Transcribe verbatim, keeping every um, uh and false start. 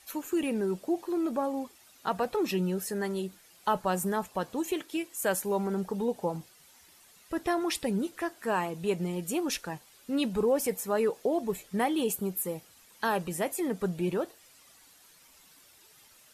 фуфыренную куклу на балу, а потом женился на ней, опознав по туфельке со сломанным каблуком. Потому что никакая бедная девушка не бросит свою обувь на лестнице, а обязательно подберет